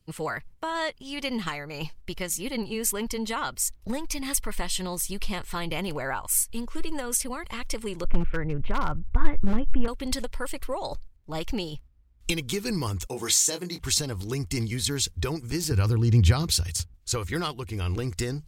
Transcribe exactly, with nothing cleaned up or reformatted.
for. But you didn't hire me because you didn't use LinkedIn Jobs. LinkedIn has professionals you can't find anywhere else, including those who aren't actively looking for a new job, but might be open to the perfect role, like me. In a given month, over seventy percent of LinkedIn users don't visit other leading job sites. So if you're not looking on LinkedIn,